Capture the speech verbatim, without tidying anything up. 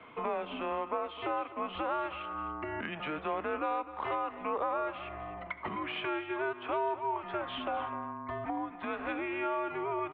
بشر بشر گذشت اینجا داره لبخند و عشق گوشه تابوت شب مونده هی آلود